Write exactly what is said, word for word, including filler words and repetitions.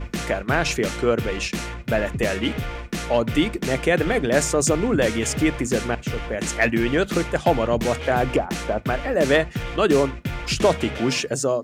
akár másfél körbe is beletellik, addig neked meg lesz az a nulla egész két másodperc előnyöd, hogy te hamarabb adtál gázt. Tehát már eleve nagyon statikus ez a